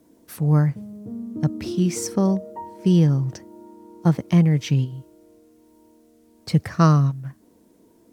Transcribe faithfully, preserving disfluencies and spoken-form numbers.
for a peaceful field of energy to calm